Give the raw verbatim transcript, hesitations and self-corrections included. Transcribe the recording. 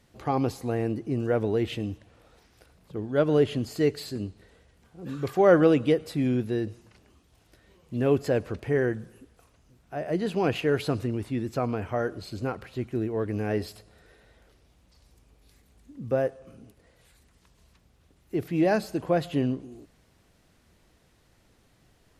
promised land in Revelation. So Revelation six, and before I really get to the notes I've prepared, I, I just want to share something with you that's on my heart. This is not particularly organized. But if you ask the question,